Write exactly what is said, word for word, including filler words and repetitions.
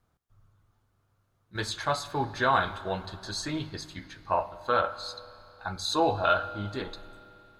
Mistrustful Giant wanted to see his future partner first, and saw her he did.